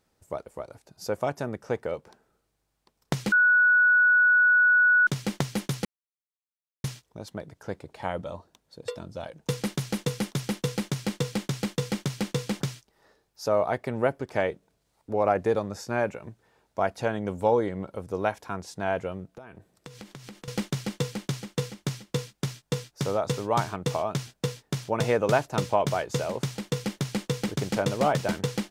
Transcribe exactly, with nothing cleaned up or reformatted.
right, left, right, left. So if I turn the click up, let's make the click a cowbell so it stands out. So I can replicate what I did on the snare drum by turning the volume of the left-hand snare drum down. So that's the right-hand part. If you want to hear the left-hand part by itself, we can turn the right down.